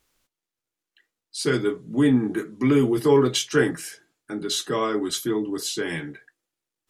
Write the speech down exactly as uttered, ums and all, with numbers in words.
So the wind blew with all its strength, and the sky was filled with sand.